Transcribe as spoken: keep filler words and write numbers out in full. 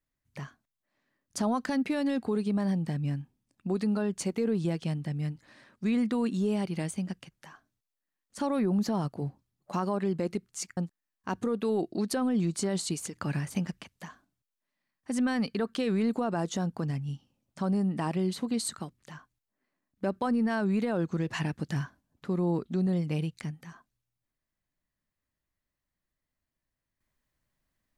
정확한 표현을 고르기만 한다면, 모든 걸 제대로 이야기한다면 윌도 이해하리라 생각했다. 서로 용서하고 과거를 매듭지건 앞으로도 우정을 유지할 수 있을 거라 생각했다. 하지만 이렇게 윌과 마주 앉고 나니 더는 나를 속일 수가 없다. 몇 번이나 윌의 얼굴을 바라보다 도로 눈을 내리깐다.